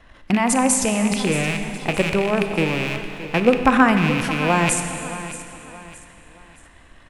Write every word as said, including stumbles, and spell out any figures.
And as I stand here at the door of glory, I look behind me for the last